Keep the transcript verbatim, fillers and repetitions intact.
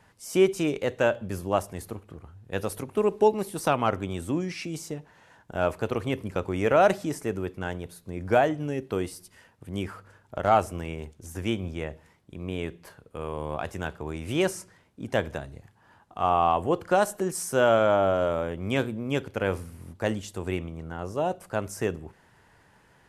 Сети — это безвластные структуры. Это структуры полностью самоорганизующиеся, в которых нет никакой иерархии, следовательно, они абсолютно эгальные, то есть в них разные звенья имеют э, одинаковый вес и так далее. А вот Кастельс э, не, некоторое количество времени назад, в конце двух